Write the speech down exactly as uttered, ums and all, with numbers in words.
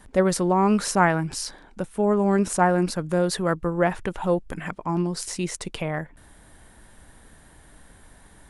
There was a long silence, the forlorn silence of those who are bereft of hope and have almost ceased to care.